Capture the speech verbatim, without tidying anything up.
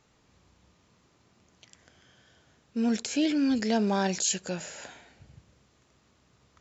мультфильмы для мальчиков